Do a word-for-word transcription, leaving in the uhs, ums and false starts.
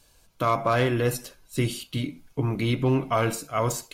Dabei lässt sich die Umgebung als Ausgangspunkt